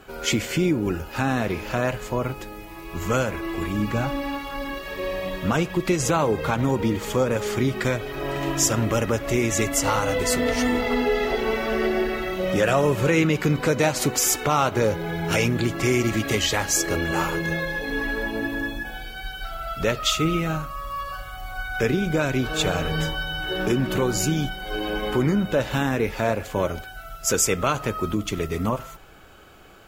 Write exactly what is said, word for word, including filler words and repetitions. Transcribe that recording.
și fiul Harry Hereford, văr cu riga, mai cutezau ca nobili fără frică să îmbărbăteze țara de sub jug. Era o vreme când cădea sub spadă a Engliterii vitejească mladă. De aceea Riga Richard, într-o zi, punând pe Harry Hereford să se bată cu ducele de Norfolk,